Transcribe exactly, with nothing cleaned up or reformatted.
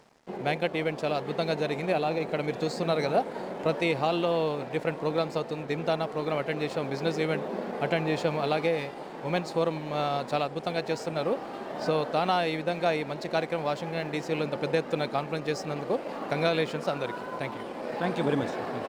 Banquet event చాలా అద్భుతంగా జరిగింది. అలాగే ఇక్కడ మీరు చూస్తున్నారు కదా, ప్రతి హాల్లో డిఫరెంట్ ప్రోగ్రామ్స్ అవుతుంది. దిమ్తానా ప్రోగ్రామ్ అటెండ్ చేసాం, బిజినెస్ ఈవెంట్ అటెండ్ చేసాం, అలాగే ఉమెన్స్ ఫోరం చాలా అద్భుతంగా చేస్తున్నారు. సో తానా ఈ విధంగా ఈ మంచి కార్యక్రమం వాషింగ్టన్ డీసీలో ఇంత పెద్ద ఎత్తున కాన్ఫరెన్స్ చేస్తున్నందుకు కంగ్రాచులేషన్స్ అందరికీ. Thank you thank you very much.